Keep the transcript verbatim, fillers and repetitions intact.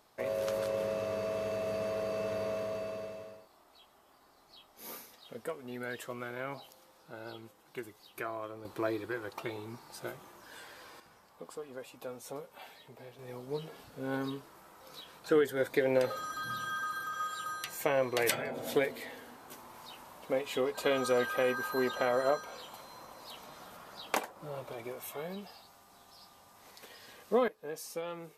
I've got the new motor on there now. Um, give the guard and the blade a bit of a clean, so looks like you've actually done something compared to the old one. Um, it's always worth giving the fan blade a bit of a flick to make sure it turns okay before you power it up. Oh, I better get the phone. Right, let's um,